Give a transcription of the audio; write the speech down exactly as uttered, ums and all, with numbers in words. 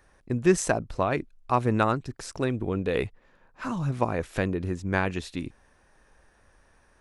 In this sad plight, Avenant exclaimed one day, "How have I offended his Majesty?"